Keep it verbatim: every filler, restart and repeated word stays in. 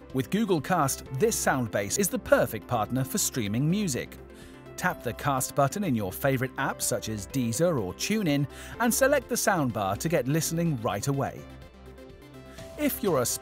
With Google Cast, this sound base is the perfect partner for streaming music. Tap the Cast button in your favorite apps such as Deezer or TuneIn and select the soundbar to get listening right away. If you're a